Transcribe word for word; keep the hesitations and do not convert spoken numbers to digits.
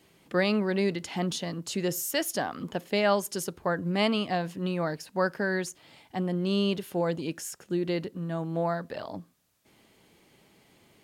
bring renewed attention to the system that fails to support many of New York's workers and the need for the Excluded No More bill.